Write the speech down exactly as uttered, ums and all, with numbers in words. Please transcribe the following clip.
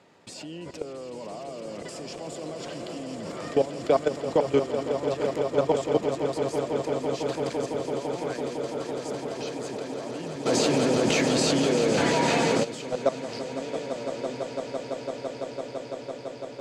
Site, euh, voilà, euh, c'est je pense un match qui, qui pourra nous permettre encore de d'abord se reposer. Racine nous a battu ici euh, sur la dernière journée.